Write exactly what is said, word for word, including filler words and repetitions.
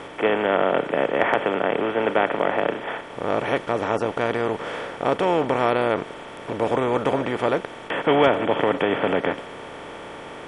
Then حسبنا, it was in the back of our heads. رحق هذا حسب كاريرو أتو برهلا بخرو ودهم دي فلك. هو بخرو ودي فلك.